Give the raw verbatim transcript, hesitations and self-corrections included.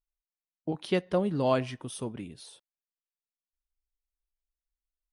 O que é tão ilógico sobre isso?